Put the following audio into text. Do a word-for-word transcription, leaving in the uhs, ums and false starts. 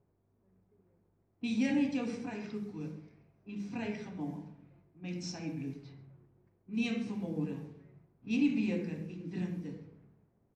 Die Here het jou vrygekoop en vrygemaak met sy bloed. Neem vanmôre hierdie beker en drink dit